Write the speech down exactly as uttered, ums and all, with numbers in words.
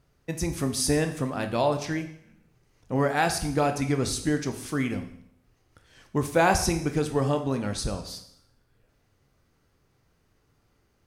repenting from sin, from idolatry, and we're asking God to give us spiritual freedom. We're fasting because we're humbling ourselves.